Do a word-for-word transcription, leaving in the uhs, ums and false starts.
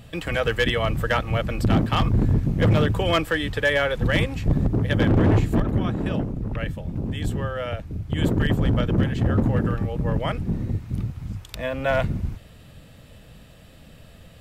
into another video on Forgotten Weapons dot com. We have another cool one for you today out at the range. We have a British Farquhar Hill rifle. These were uh, used briefly by the British Air Corps during World War One. And uh,